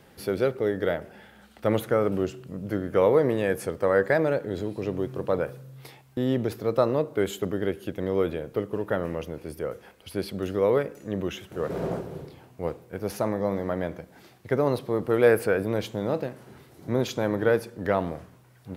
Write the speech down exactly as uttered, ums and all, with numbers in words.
Все в зеркало играем. Потому что когда ты будешь двигать головой, меняется ротовая камера, и звук уже будет пропадать. И быстрота нот, то есть чтобы играть какие-то мелодии, только руками можно это сделать. Потому что если будешь головой, не будешь успевать. Вот, это самые главные моменты. И когда у нас появляются одиночные ноты, мы начинаем играть гамму.